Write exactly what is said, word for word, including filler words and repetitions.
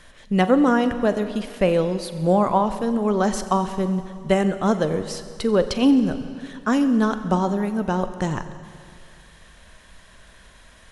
Never mind whether he fails more often or less often than others to attain them. I am not bothering about that.